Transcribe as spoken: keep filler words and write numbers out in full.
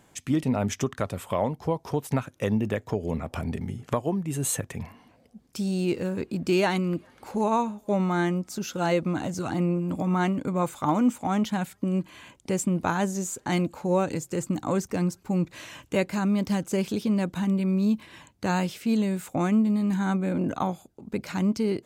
spielt in einem Stuttgarter Frauenchor kurz nach Ende der Corona-Pandemie. Warum dieses Setting? Die äh, Idee, einen Chorroman zu schreiben, also einen Roman über Frauenfreundschaften, dessen Basis ein Chor ist, dessen Ausgangspunkt, der kam mir tatsächlich in der Pandemie, da ich viele Freundinnen habe und auch Bekannte,